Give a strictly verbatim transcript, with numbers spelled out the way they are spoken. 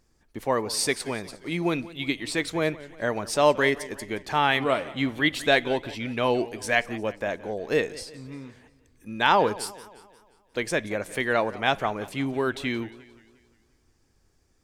Before it was six wins. You win, you get your sixth win, everyone celebrates, it's a good time. Right. You've reached that goal because you know exactly what that goal is. Mm-hmm. Now it's, like I said, you got to figure out what the math problem is. If you were to